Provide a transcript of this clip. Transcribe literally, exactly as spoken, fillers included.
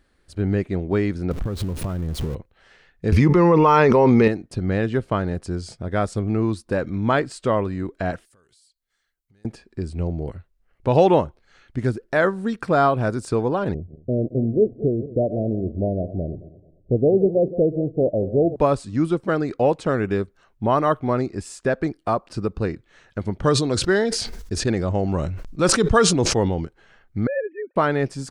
has been making waves in the personal finance world. If you've been relying on Mint to manage your finances, I got some news that might startle you at first. Mint is no more. But hold on, because every cloud has its silver lining. And in this case, that lining is Monarch Money. For those of us searching for a robust, user-friendly alternative, Monarch Money is stepping up to the plate. And from personal experience, it's hitting a home run. Let's get personal for a moment. Managing finances